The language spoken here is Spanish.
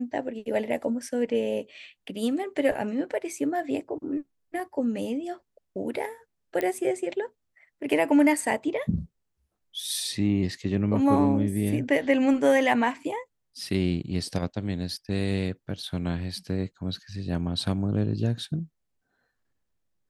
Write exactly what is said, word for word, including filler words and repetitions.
porque igual era como sobre crimen, pero a mí me pareció más bien como una comedia oscura, por así decirlo, porque era como una sátira, Sí, es que yo no me acuerdo como muy sí, bien. de- del mundo de la mafia. Sí, y estaba también este personaje, este, ¿cómo es que se llama? Samuel L. Jackson.